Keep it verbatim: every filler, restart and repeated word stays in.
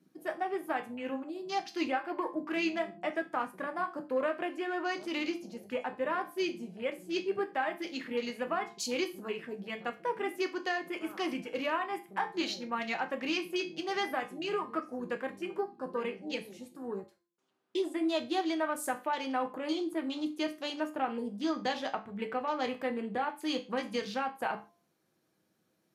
навязать миру мнение, что якобы Украина — это та страна, которая проделывает террористические операции, диверсии и пытается их реализовать через своих агентов. Так Россия пытается исказить реальность, отвлечь внимание от агрессии и навязать миру какую-то картинку, которой не существует. Из-за необъявленного сафари на украинцев Министерство иностранных дел даже опубликовало рекомендации воздержаться от